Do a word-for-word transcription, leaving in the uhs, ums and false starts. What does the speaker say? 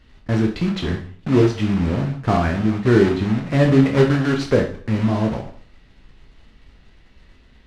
As a teacher, he was genial, kind, encouraging, and in every respect a model.